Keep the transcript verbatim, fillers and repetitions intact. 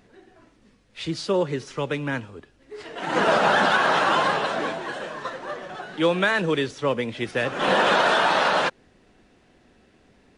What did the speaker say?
She saw his throbbing manhood. Your manhood is throbbing, she said.